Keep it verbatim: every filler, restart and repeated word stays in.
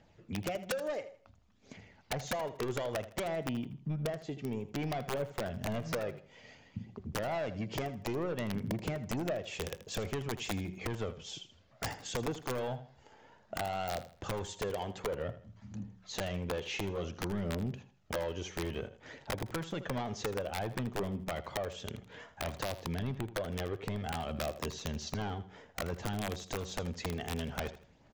You can't do it. I saw it was all like, Daddy, message me, be my boyfriend. And it's like, bro, you can't do it, and you can't do that shit. So here's what she, here's a, so this girl uh, posted on Twitter saying that she was groomed. Well, I'll just read it. I could personally come out and say that I've been groomed by Carson. I've talked to many people and never came out about this since now. At the time, I was still seventeen and in high